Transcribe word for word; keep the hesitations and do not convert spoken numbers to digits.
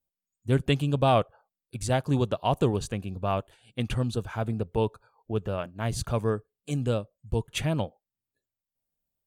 They're thinking about exactly what the author was thinking about in terms of having the book with a nice cover in the book channel.